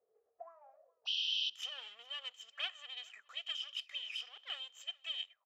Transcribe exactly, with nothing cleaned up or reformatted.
Где? У меня на цветах завелись какие-то жучки и жрут мои цветы.